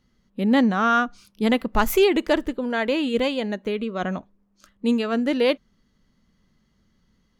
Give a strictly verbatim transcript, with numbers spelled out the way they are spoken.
என்னென்னா, எனக்கு பசி எடுக்கிறதுக்கு முன்னாடியே இறை என்னை தேடி வரணும். நீங்கள் வந்து லேட்